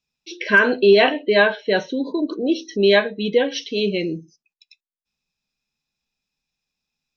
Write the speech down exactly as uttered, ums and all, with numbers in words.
Ich kann er der Versuchung nicht mehr widerstehen.